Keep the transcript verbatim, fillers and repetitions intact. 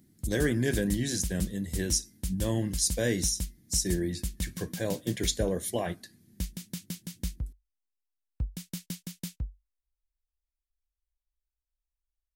Larry Niven uses them in his "Known Space" series to propel interstellar flight.